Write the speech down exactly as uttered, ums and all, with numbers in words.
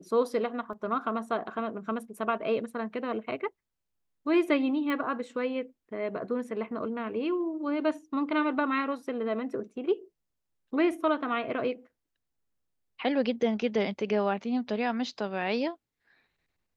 الصوص اللي احنا حطيناه خمس خم- من خمس لسبع دقايق مثلا كده ولا حاجه. وزينيها بقى بشويه آه، بقدونس اللي احنا قلنا عليه وبس. ممكن اعمل بقى معاه رز اللي زي ما انت قلتي لي، والسلطه معاه. ايه رايك؟ حلو جدا جدا، انت جوعتيني بطريقة مش طبيعية.